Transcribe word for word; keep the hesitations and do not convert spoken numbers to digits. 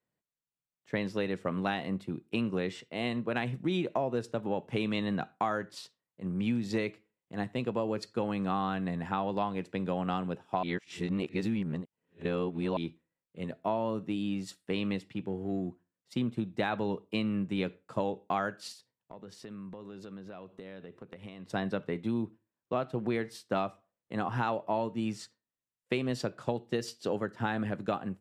translated from Latin to English. And when I read all this stuff about payment and the arts and music, and I think about what's going on and how long it's been going on with Hollywood and all these famous people who seem to dabble in the occult arts, all the symbolism is out there. They put the hand signs up. They do lots of weird stuff. You know, how all these famous occultists over time have gotten